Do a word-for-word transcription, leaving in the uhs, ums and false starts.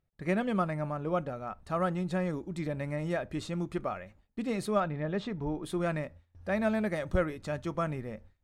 တကယ်တော့မြန်မာနိုင်ငံမှာလိုအပ်တာကထာဝရငြိမ်းချမ်းရေးကိုဥတီတဲ့နိုင်ငံရေးအဖြစ်ရှင်းမှုဖြစ်ပါတယ်ပြည်ထောင်စုအနေနဲ့လက်ရှိဘို့အစိုးရနဲ့တိုင်းနယ်လက်နက်ကိုင်အဖွဲ့တွေအကြားကြိုးပမ်းနေတဲ့